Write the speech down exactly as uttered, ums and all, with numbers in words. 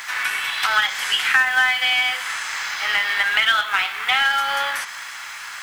I want it to be highlighted, and then in the middle of my nose.